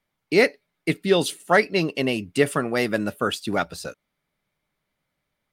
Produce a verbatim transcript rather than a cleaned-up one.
it it feels frightening in a different way than the first two episodes.